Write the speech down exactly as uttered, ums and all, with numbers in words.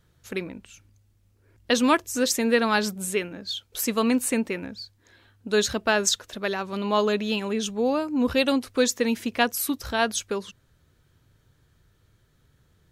Ferimentos. As mortes ascenderam às dezenas, possivelmente centenas. Dois rapazes que trabalhavam numa olaria em Lisboa morreram depois de terem ficado soterrados pelos